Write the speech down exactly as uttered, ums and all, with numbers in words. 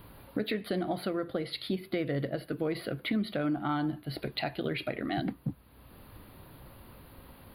Richardson also replaced Keith David as the voice of Tombstone on The Spectacular Spider-Man.